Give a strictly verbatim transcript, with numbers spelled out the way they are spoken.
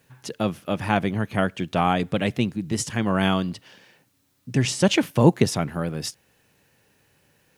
of of having her character die, but I think this time around, there's such a focus on her this